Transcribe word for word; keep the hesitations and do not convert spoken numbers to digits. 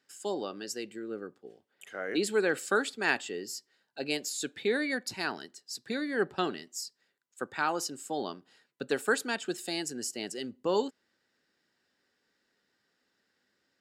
Fulham as they drew Liverpool. Okay. These were their first matches against superior talent, superior opponents for Palace and Fulham, but their first match with fans in the stands, and both